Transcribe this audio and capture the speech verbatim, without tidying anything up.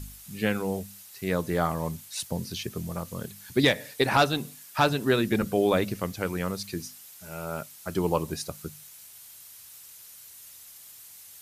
general T L D R on sponsorship and what I've learned. But yeah, it hasn't hasn't really been a ball ache, if I'm totally honest, because uh, I do a lot of this stuff with